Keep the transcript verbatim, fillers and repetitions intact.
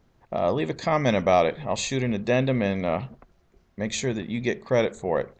uh, leave a comment about it. I'll shoot an addendum and uh, make sure that you get credit for it.